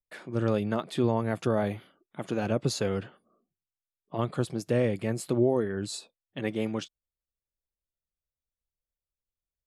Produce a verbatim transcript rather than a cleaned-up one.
literally not too long after I after that episode, on Christmas Day against the Warriors, in a game which